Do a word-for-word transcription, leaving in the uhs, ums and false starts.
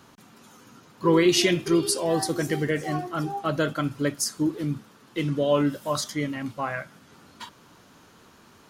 Croatian troops also contributed in other conflicts who involved Austrian Empire.